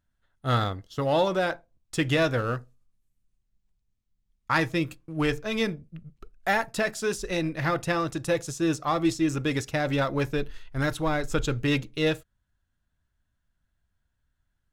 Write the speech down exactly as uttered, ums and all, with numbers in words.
Um, so all of that together, I think with, again, at Texas and how talented Texas is, obviously is the biggest caveat with it, and that's why it's such a big if.